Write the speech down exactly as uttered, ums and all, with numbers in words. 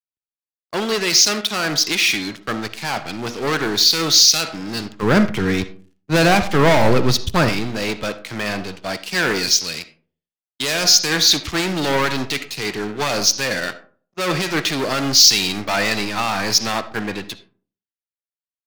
Only they sometimes issued from the cabin with orders so sudden and peremptory that after all it was plain they but commanded vicariously. Yes, their supreme lord and dictator was there, though hitherto unseen by any eyes not permitted to